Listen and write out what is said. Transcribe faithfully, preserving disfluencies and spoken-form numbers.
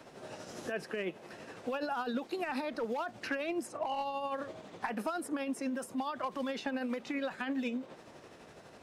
That's great. Well, uh, looking ahead, what trends or advancements in the smart automation and material handling